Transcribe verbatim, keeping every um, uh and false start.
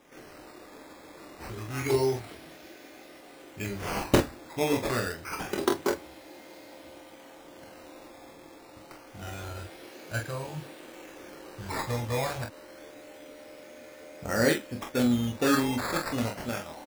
Vito and Colofair. Uh, Echo and still going. Alright, it's been thirty-six minutes now.